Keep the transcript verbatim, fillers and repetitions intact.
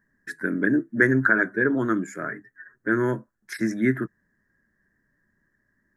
benim benim karakterim ona müsait. Ben o çizgiyi tut